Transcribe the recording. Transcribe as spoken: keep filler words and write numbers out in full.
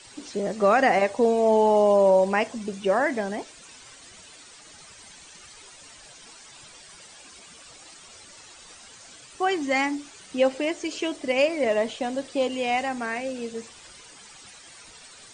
Agora é com o Michael B. Jordan, né? Pois é. E eu fui assistir o trailer achando que ele era mais